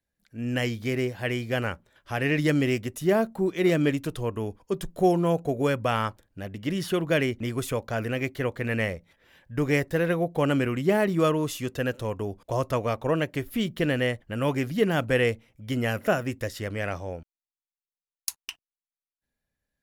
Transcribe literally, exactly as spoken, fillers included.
na igĩrĩ harĩ igana. Harĩrĩria mĩrĩngĩti yaku ĩrĩa mĩritũ tondũ ũtukũ no kũgwemba na digrii cia ũrugarĩ nĩ igũcoka thĩ na gĩkĩro kĩnene. Ndũgeterere gũkona mĩrũri ya riũa rũciũ tene tondũ kwahota gũgakorwo na kĩbii kĩnene na no gĩthiĩ na mbere nginya thaa thita cia mĩaraho.